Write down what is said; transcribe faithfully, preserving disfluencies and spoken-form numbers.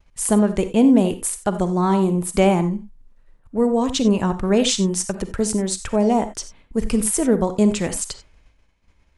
Some of the inmates of the lion's den were watching the operations of the prisoner's toilet with considerable interest.